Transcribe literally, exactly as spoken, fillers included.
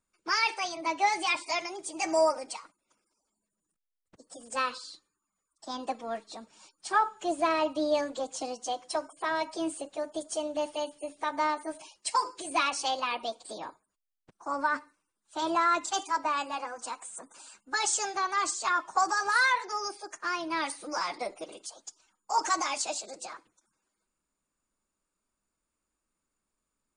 Mart ayında gözyaşlarının içinde boğulacağım. İkizler, kendi burcum. Çok güzel bir yıl geçirecek. Çok sakin, sükut içinde, sessiz, sadasız, çok güzel şeyler bekliyor. Kova, felaket haberler alacaksın. Başından aşağı kovalar dolusu kaynar sular dökülecek. O kadar şaşıracağım.